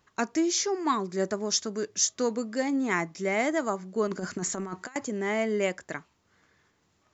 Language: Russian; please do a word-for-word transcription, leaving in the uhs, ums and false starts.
А ты еще мал для того, чтобы, чтобы гонять для этого в гонках на самокате на электро.